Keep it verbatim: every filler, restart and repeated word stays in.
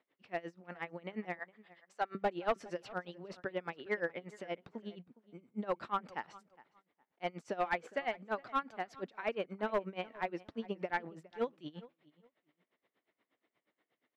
because when I went in there, somebody else's attorney whispered in my ear and said, plead no contest. And so I said no contest, which I didn't know meant I was pleading that I was guilty.